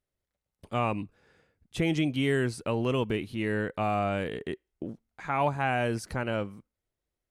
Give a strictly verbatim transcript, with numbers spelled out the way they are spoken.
Um, changing gears a little bit here, uh, it, how has kind of